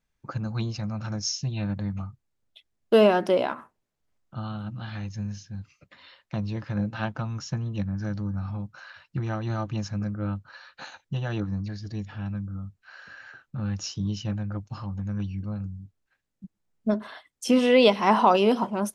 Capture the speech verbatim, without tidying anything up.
可能会影响到他的事业的，对吗？对呀，对呀。啊，那还真是，感觉可能他刚升一点的热度，然后又要又要变成那个，又要有人就是对他那个，呃，起一些那个不好的那个舆论。嗯，其实也还好，因为好像